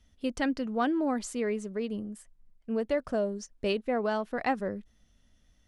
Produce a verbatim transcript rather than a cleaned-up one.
He attempted one more series of readings, and with their close, bade farewell forever